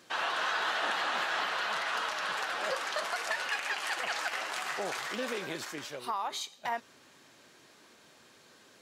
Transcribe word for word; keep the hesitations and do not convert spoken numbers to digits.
Oh, living history, shall we? Harsh. Um,